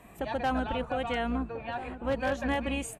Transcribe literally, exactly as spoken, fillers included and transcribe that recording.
Куда мы приходим, вы должны обрести